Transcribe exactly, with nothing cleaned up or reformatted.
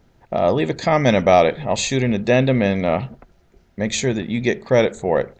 uh, leave a comment about it. I'll shoot an addendum and uh, make sure that you get credit for it.